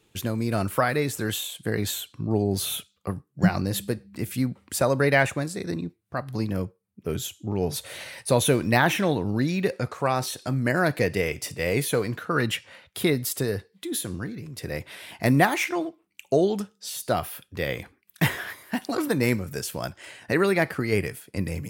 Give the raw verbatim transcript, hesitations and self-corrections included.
there's no meat on Fridays. There's various rules around this, but if you celebrate Ash Wednesday, then you probably know those rules. It's also National Read Across America Day today, so encourage kids to do some reading today. And National Old Stuff Day. I love the name of this one. They really got creative in naming